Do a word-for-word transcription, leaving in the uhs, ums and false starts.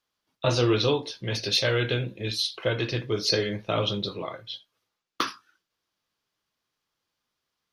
As a result, Mister Sheridan is credited with saving thousands of lives.